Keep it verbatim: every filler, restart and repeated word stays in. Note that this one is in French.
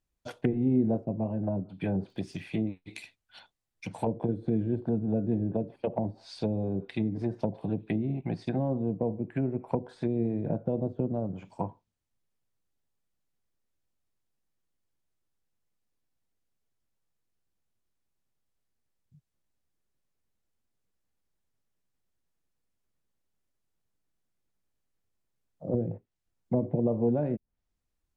pays, là, ça n'a rien à de bien spécifique. Je crois que c'est juste la, la- la différence euh, qui existe entre les pays. Mais sinon, le barbecue, je crois que c'est international, je crois. Oui. Ben, pour la volaille.